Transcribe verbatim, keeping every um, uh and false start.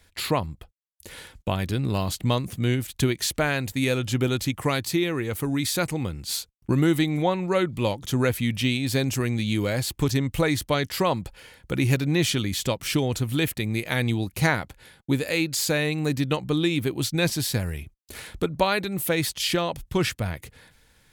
Trump. Biden last month moved to expand the eligibility criteria for resettlements, removing one roadblock to refugees entering the U S put in place by Trump, but he had initially stopped short of lifting the annual cap, with aides saying they did not believe it was necessary. But Biden faced sharp pushback.